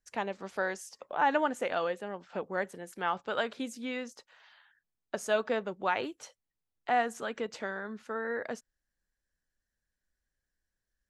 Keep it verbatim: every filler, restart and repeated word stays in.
kind of refers, I don't want to say always, I don't want to put words in his mouth, but like he's used Ahsoka the White as like a term for a